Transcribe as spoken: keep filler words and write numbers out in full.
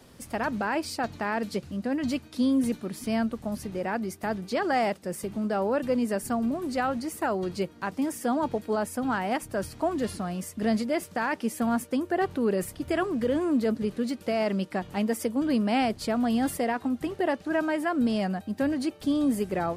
estará baixa à tarde, em torno de quinze por cento, considerado estado de alerta, segundo a Organização Mundial de Saúde. Atenção à população a estas condições. Grande destaque são as temperaturas, que terão grande amplitude térmica. Ainda segundo o IMET, amanhã será com temperatura mais amena, em torno de quinze graus.